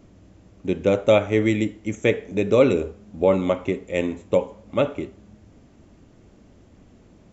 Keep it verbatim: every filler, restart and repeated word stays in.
The data heavily affect the dollar, bond market and stock market.